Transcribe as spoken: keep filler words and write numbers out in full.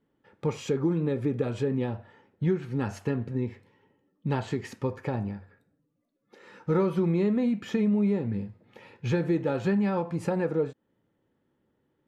poszczególne wydarzenia już w następnych naszych spotkaniach. Rozumiemy i przyjmujemy, że wydarzenia opisane w rozdziale